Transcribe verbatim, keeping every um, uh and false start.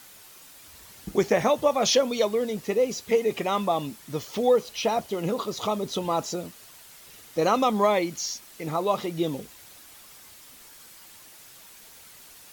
With the help of Hashem, we are learning today's Perek Rambam, the fourth chapter in Hilchos Chametz U'Matzah. The Rambam writes in Halacha Gimel,